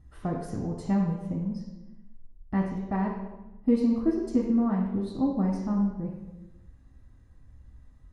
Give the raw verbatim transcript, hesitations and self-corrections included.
folks that will tell me things, added Bab, whose inquisitive mind was always hungry.